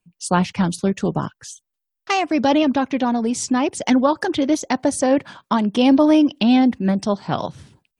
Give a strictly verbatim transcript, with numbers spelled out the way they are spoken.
slash counselor toolbox. Hi, everybody. I'm Doctor Dawn-Elise Snipes, and welcome to this episode on gambling and mental health.